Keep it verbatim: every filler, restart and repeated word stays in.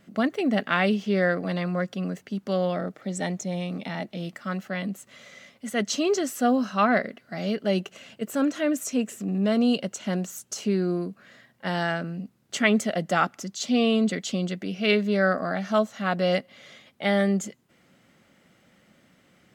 One thing that I hear when I'm working with people or presenting at a conference is that change is so hard, right? Like it sometimes takes many attempts to um, trying to adopt a change or change a behavior or a health habit. And